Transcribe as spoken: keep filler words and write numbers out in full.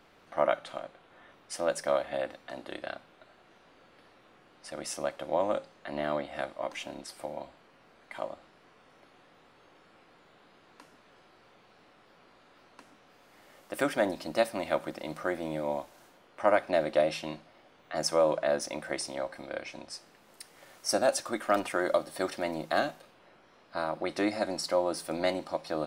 product type. So let's go ahead and do that. So we select a wallet, and now we have options for color. The filter menu can definitely help with improving your product navigation as well as increasing your conversions. So that's a quick run through of the filter menu app. Uh, we do have installers for many popular